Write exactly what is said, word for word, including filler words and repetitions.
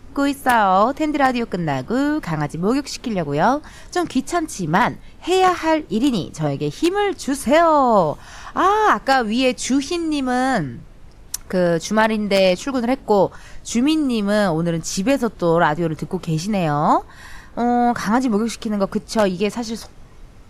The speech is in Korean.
듣고 있어요. 텐드라디오 끝나고 강아지 목욕시키려고요. 좀 귀찮지만 해야 할 일이니 저에게 힘을 주세요. 아, 아까 위에 주희님은 그 주말인데 출근을 했고, 주민님은 오늘은 집에서 또 라디오를 듣고 계시네요. 어, 강아지 목욕시키는 거, 그쵸. 이게 사실 속